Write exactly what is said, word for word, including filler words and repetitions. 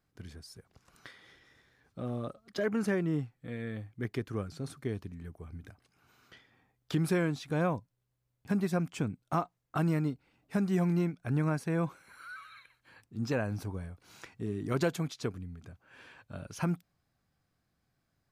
들으셨어요. 어, 짧은 사연이 몇 개 들어와서 소개해드리려고 합니다. 김서연 씨가요. 현디 삼촌, 아 아니 아니 현디 형님 안녕하세요. 이제 안 속아요. 예, 여자 청취자분입니다. 아, 삼